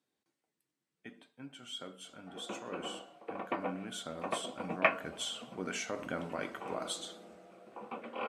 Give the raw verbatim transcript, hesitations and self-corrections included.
It intercepts and destroys incoming missiles and rockets with a shotgun-like blast.